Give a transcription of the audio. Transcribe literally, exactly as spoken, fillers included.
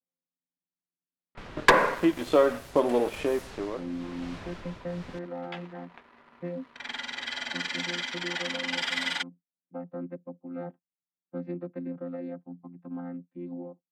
He decided to put a little shape to it. Bastante popular. Lo siento que el libro la haya fue un poquito más antiguo.